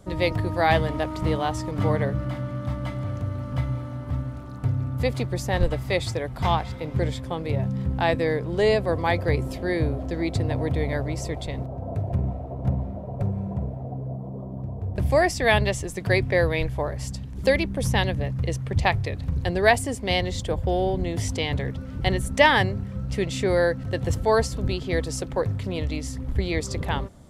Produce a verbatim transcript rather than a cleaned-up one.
to Vancouver Island up to the Alaskan border. fifty percent of the fish that are caught in British Columbia either live or migrate through the region that we're doing our research in. The forest around us is the Great Bear Rainforest. thirty percent of it is protected, and the rest is managed to a whole new standard. And it's done to ensure that the forest will be here to support communities for years to come.